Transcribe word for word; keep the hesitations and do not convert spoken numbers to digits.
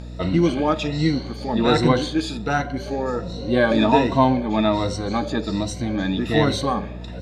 He was watching you perform. He was watch this is back before. Yeah, in, in Hong day. Kong when I was uh, not yet a Muslim, and he before came. Islam.